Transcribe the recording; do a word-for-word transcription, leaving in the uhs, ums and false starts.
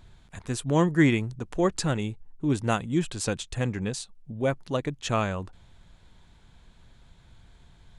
At this warm greeting, the poor tunny, who was not used to such tenderness, wept like a child.